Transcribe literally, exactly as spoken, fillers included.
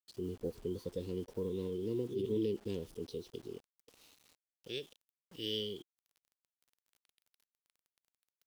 میگفتیم به خاطر همین کرونا و اینا ما بیرون نرفتیم کیک بگیریم. بعد